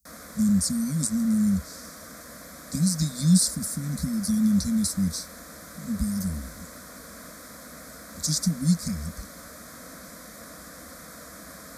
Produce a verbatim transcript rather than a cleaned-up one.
And so I was wondering, does the use for friend codes on Nintendo Switch bother you? Just to recap,